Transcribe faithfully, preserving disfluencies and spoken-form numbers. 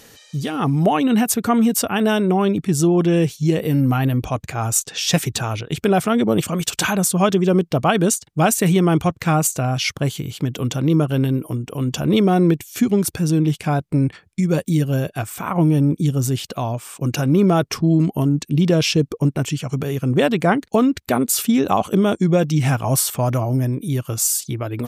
Ja, moin und herzlich willkommen hier zu einer neuen Episode hier in meinem Podcast Chefetage. Ich bin Leif Neugebauer und ich freue mich total, dass du heute wieder mit dabei bist. Weißt ja, hier in meinem Podcast, da spreche ich mit Unternehmerinnen und Unternehmern, mit Führungspersönlichkeiten über ihre Erfahrungen, ihre Sicht auf Unternehmertum und Leadership und natürlich auch über ihren Werdegang und ganz viel auch immer über die Herausforderungen ihres jeweiligen